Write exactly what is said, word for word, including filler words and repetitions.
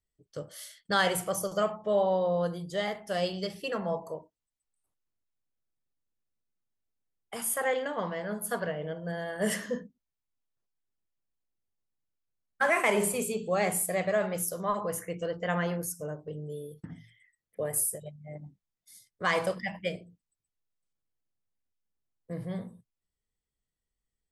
Tutto. No, hai risposto troppo di getto, è il delfino moco. E sarà il nome, non saprei, non... Magari sì, sì, può essere, però è messo moco, è scritto lettera maiuscola, quindi può essere. Vai, tocca a te. Mhm.